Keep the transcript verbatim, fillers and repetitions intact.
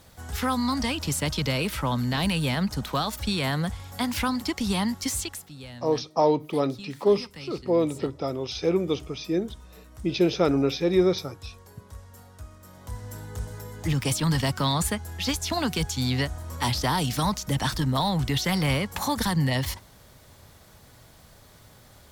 From Monday to Saturday from nine a.m. to twelve p.m. and from two p.m. to six p.m. Els autoanticossos es poden detectar en el sèrum dels pacients mitjançant una sèrie d'assaigs. Location de vacances, gestion locative, achat et vente d'appartements ou de chalets, programme neuf.